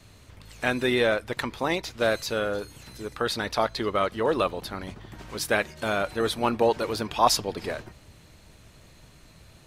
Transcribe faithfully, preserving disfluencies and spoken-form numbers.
And the uh, the complaint that uh, the person I talked to about your level, Tony, was that uh, there was one bolt that was impossible to get.